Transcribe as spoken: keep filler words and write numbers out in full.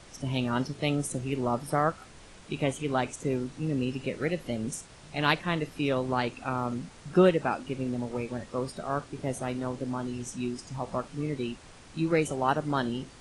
to hang on to things, so he loves Ark because he likes to, you know, me to get rid of things. And I kind of feel like um, good about giving them away when it goes to Ark because I know the money is used to help our community. You raise a lot of money